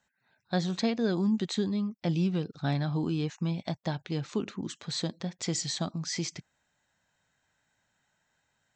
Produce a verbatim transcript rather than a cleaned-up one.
Resultatet er uden betydning, alligevel regner H I F med, at der bliver fuldt hus på søndag til sæsonens sidste.